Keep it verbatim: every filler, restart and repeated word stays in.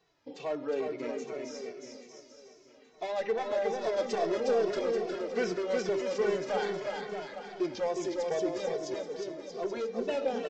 Tirade against this. I like it one more time. We're all visible, visible, through back into our seats by the minutes. And we have never